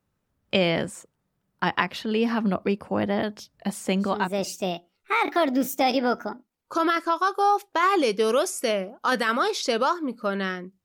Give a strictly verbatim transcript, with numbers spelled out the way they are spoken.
is I actually have not recorded a single episode. هر کار دوست داری بکن. کمک آقا گفت بله درسته. آدما اشتباه میکنن.